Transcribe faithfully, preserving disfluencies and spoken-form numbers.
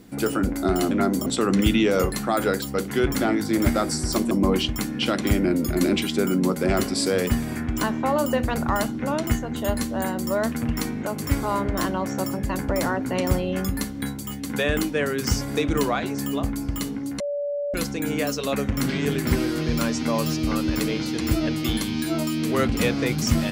different, um, and I'm sort of media projects, but Good Magazine, that's something I'm always checking and, and interested in what they have to say. I follow different art blogs such as uh, work dot com and also Contemporary Art Daily. Then there is David O'Reilly's blog. Interesting, he has a lot of really, really, really nice thoughts on animation and the work ethics.